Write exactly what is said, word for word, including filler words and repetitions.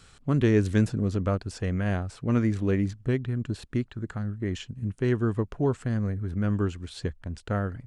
One day, as Vincent was about to say Mass, one of these ladies begged him to speak to the congregation in favor of a poor family whose members were sick and starving.